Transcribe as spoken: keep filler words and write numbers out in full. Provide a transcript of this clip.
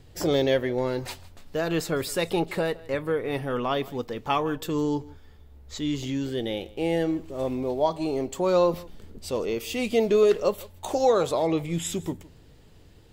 Excellent, everyone. That is her second cut ever in her life with a power tool. She's using a M, a Milwaukee M twelve. So if she can do it, of course all of you super